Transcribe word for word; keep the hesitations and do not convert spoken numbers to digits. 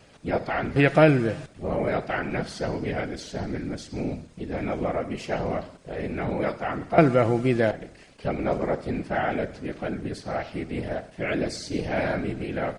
يطعن في قلبه وهو يطعن نفسه بهذا السهم المسموم. إذا نظر بشهوة فإنه يطعن قلبه بذلك. كم نظرة فعلت بقلب صاحبها فعل السهام بلا